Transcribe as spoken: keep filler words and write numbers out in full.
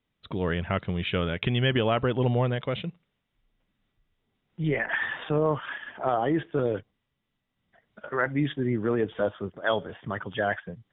glory, and how can we show that? Can you maybe elaborate a little more on that question? Yeah. So uh, I used to, I used to be really obsessed with Elvis, Michael Jackson.